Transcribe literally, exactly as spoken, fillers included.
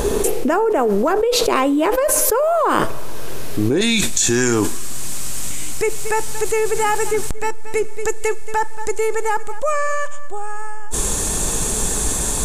Though the wubbish I ever saw. Me too.